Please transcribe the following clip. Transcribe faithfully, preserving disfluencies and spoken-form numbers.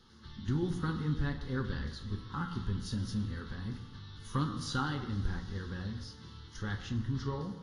dual front impact airbags with occupant sensing airbag, front side impact airbags, traction control,